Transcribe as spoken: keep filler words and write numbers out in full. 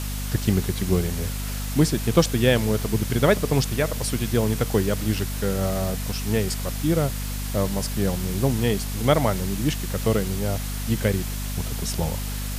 такими категориями мыслить. Не то, что я ему это буду передавать, потому что я-то, по сути дела, не такой. Я ближе к... Потому что у меня есть квартира в Москве, у меня, ну, у меня есть нормальные недвижки, которые меня якорит. Вот это слово.